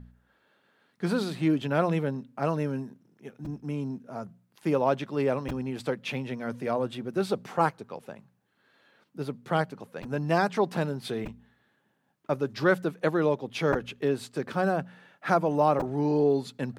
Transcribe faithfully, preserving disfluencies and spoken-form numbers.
Because this is huge, and I don't even, I don't even mean uh, theologically, I don't mean we need to start changing our theology, but this is a practical thing. This is a practical thing. The natural tendency of the drift of every local church is to kind of have a lot of rules and